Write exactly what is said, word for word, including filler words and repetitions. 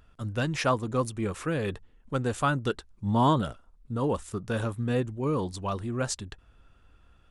And then shall the gods be afraid, when they find that Mana knoweth that they have made worlds while he rested.